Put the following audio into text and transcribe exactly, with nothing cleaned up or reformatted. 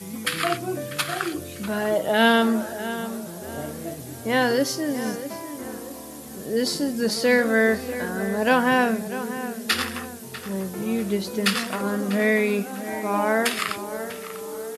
But um, um, yeah, this is this is the server. Um, I don't have my view distance on very far.